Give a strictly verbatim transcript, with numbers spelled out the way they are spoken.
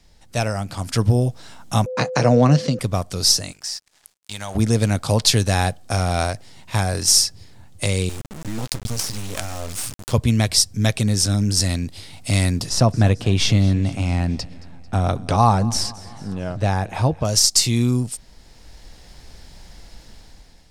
that are uncomfortable. Um, I, I don't want to think about those things. You know, we live in a culture that uh, has a multiplicity of coping me- mechanisms and and self-medication and uh, gods yeah. that help us to